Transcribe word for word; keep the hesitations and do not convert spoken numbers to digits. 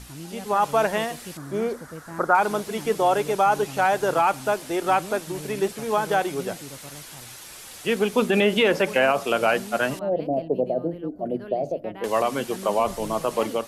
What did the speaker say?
चीज वहां पर है कि प्रधानमंत्री के दौरे के बाद शायद रात तक देर रात तक दूसरी लिस्ट भी वहां जारी हो जाए। जी बिल्कुल दिनेश जी, ऐसे कयास लगाए जा रहे हैं। और मैं आपको बता दूं कि अमित शाह का दंतेवाड़ा में जो प्रवास होना था परिवर्तन